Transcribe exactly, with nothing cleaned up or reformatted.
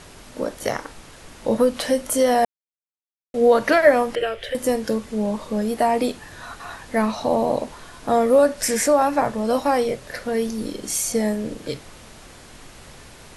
国家，我会推荐，我个人比较推荐德国和意大利。然后，嗯、呃，如果只是玩法国的话，也可以先